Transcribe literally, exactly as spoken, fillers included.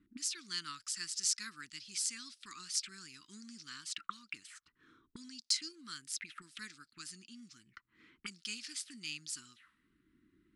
Mister Lennox has discovered that he sailed for Australia only last August, only two months before Frederick was in England, and gave us the names of